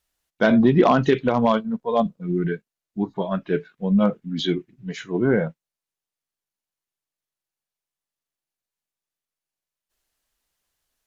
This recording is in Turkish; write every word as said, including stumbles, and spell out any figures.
Ben dedi Antep lahmacunu falan e, böyle Urfa, Antep onlar güzel meşhur oluyor ya.